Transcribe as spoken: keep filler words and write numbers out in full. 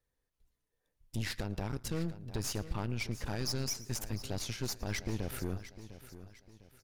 Die Standarte des japanischen Kaisers ist ein klassisches Beispiel dafür.